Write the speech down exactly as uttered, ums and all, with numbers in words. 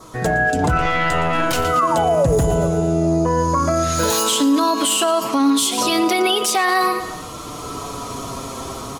承诺不说谎，誓言对你讲。